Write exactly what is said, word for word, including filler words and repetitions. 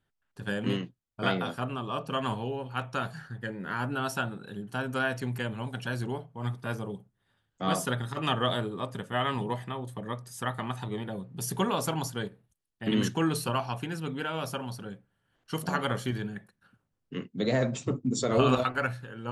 انت فاهمني؟ امم. فلا ايوه. اخدنا القطر انا وهو، حتى كان قعدنا مثلا البتاع دي ضيعت يوم كامل، هو ما كانش عايز يروح وانا كنت عايز اروح. بس اه. لكن خدنا الر- القطر فعلا ورحنا واتفرجت. الصراحه كان متحف جميل قوي، بس كله اثار مصريه. يعني مش امم. كله الصراحه، في نسبه كبيره قوي اثار مصريه. شفت اه. حجر رشيد هناك. مم. بجد؟ ده اه شرهوده. حجر اللي